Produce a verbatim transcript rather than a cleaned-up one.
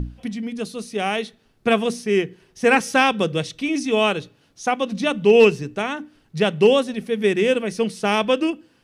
de mídias sociais para você. Será sábado, às quinze horas. Sábado, dia doze, tá? Dia doze de fevereiro, vai ser um sábado.